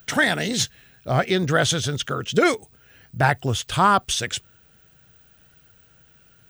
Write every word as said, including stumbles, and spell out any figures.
trannies uh, in dresses and skirts do. Backless tops,